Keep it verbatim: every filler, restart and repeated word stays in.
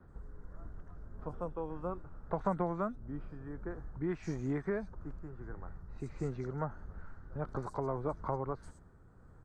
to'qson to'qqizdan to'qson to'qqizdan besh yuz ikki besh yuz ikki sakson yigirma sakson yigirma. Ne qiziqqanlar bo'lsa xabarlashib